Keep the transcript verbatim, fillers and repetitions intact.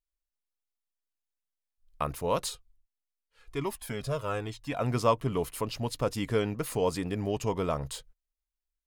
Antwort: Der Luftfilter reinigt die angesaugte Luft von Schmutzpartikeln, bevor sie in den Motor gelangt.